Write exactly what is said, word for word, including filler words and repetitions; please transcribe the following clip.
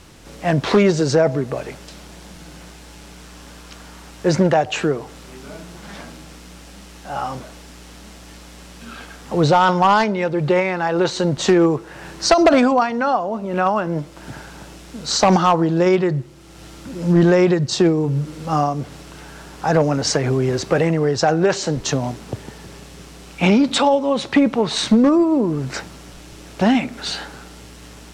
and pleases everybody. Isn't that true? Um, I was online the other day and I listened to somebody who I know, you know, and somehow related related to, um, I don't want to say who he is, but anyways, I listened to him. And he told those people smooth things.